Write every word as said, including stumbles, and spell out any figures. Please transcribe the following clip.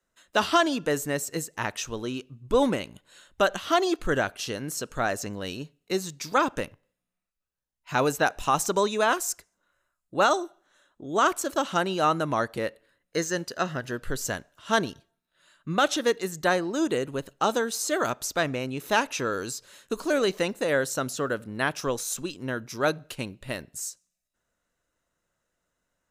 The honey business is actually booming, but honey production, surprisingly, is dropping. How is that possible, you ask? Well, lots of the honey on the market isn't one hundred percent honey. Much of it is diluted with other syrups by manufacturers who clearly think they are some sort of natural sweetener drug kingpins.